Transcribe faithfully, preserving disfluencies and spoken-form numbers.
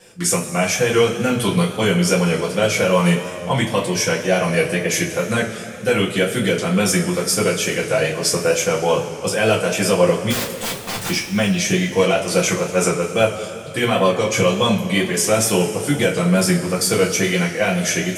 Viszont más helyről nem tudnak olyan üzemanyagot vásárolni, amit hatósági áron értékesíthetnek, derül ki a Független Benzinkutak Szövetsége tájékoztatásából. Az ellátási zavarok miatt és mennyiségi korlátozásokat vezetett be. A témával kapcsolatban Gépész László, a Független Benzinkutak Szövetségének elnökségi